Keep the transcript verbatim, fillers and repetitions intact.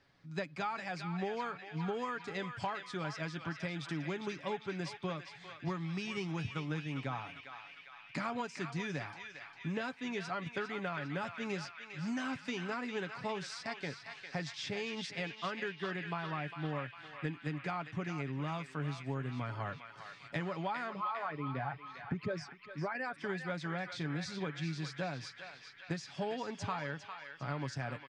that God has more, more to impart to us as it pertains to when we open this book, we're meeting with the living God. God wants to do that. Nothing is, I'm thirty-nine, nothing is, nothing, not even a close second has changed and undergirded my life more than, than God putting a love for his word in my heart. And what, why I'm highlighting that, because right after his resurrection, this is what Jesus does. This whole entire, I almost had it,